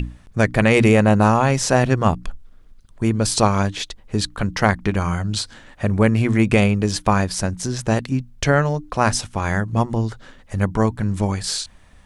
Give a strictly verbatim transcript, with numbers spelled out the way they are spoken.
The Canadian and I sat him up. We massaged his contracted arms, and when he regained his five senses, that eternal classifier mumbled in a broken voice,